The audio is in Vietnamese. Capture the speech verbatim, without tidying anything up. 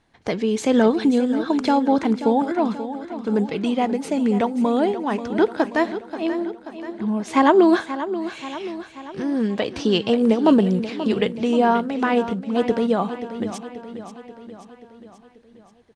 Tại vì xe lớn hình như nó không cho vô thành phố nữa rồi. Rồi mình phải đi ra bến xe miền Đông mới ngoài Thủ Đức thật ta. Em Ồ, xa lắm luôn á. Ừm, vậy thì em nếu mà mình dự định đi ờ, máy bay thì ngay từ bây giờ mình